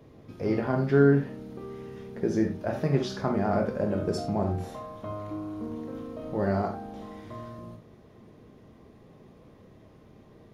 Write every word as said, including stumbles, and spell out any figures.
eight hundred, because it I think it's just coming out at the end of this month, or not.